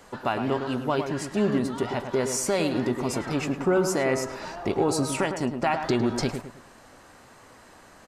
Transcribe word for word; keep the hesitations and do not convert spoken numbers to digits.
By not inviting students to have their say in the consultation process, they also threatened that they would take